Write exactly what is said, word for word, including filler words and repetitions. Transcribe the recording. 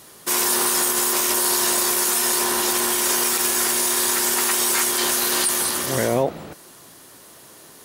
Well,